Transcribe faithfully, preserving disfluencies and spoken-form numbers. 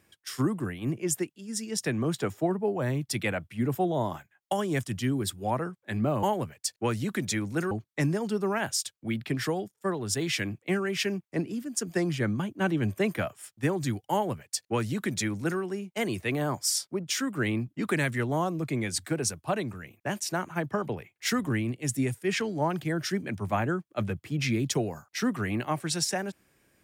TruGreen is the easiest and most affordable way to get a beautiful lawn. All you have to do is water and mow all of it. Well, you can do literal, and they'll do the rest. Weed control, fertilization, aeration, and even some things you might not even think of. They'll do all of it. Well, you can do literally anything else. With TruGreen, you can have your lawn looking as good as a putting green. That's not hyperbole. TruGreen is the official lawn care treatment provider of the P G A Tour. TruGreen offers a sanitary...